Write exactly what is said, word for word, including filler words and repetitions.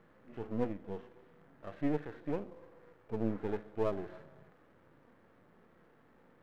sus méritos, así de gestión como intelectuales.